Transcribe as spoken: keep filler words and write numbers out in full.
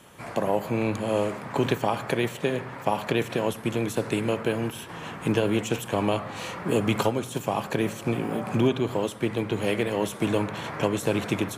brauchen äh, gute Fachkräfte. Fachkräfteausbildung ist ein Thema bei uns in der Wirtschaftskammer. Wie komme ich zu Fachkräften? Nur durch Ausbildung, durch eigene Ausbildung, glaube ich, ist der richtige Zug.